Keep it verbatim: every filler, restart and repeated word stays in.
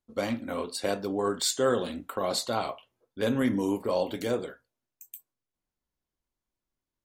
banknotes had the word sterling crossed out, then removed altogether.